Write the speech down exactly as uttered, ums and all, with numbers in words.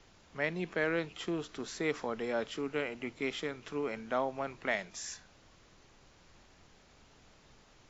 Many parents choose to save for their children education through endowment plans.